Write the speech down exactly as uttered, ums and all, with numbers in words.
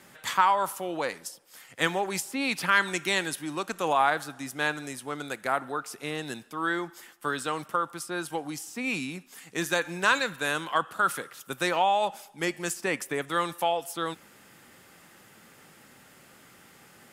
powerful ways. And what we see time and again as we look at the lives of these men and these women that God works in and through for his own purposes, what we see is that none of them are perfect, that they all make mistakes. They have their own faults, their own